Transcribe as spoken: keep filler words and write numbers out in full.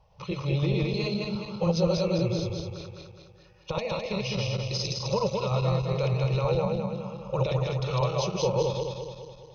Privilegien unseres Lebens. Dein Kirche ist die Grundlage für dein Glauben und dein Vertrauen zu Gott.